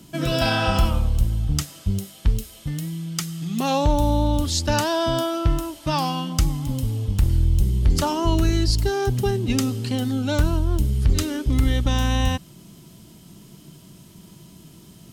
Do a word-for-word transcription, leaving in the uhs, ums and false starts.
love. Most of all, it's always good when you can love everybody.